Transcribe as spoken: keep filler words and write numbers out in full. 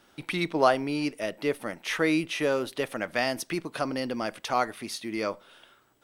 People I meet at different trade shows, different events, people coming into my photography studio.